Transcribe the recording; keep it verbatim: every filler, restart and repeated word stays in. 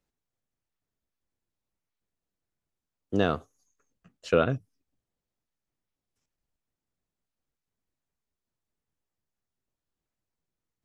No. Should I?